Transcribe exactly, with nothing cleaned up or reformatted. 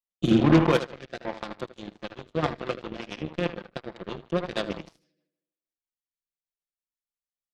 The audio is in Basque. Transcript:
Inguruko eskoletako jantokien zerbitzua antolatu nahi genuke bertako produktuak erabiliz.